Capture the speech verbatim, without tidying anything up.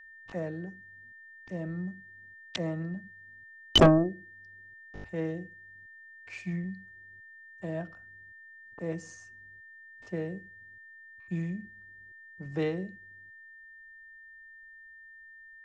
L, M, N, O, P, Q, R, S, T, U, V,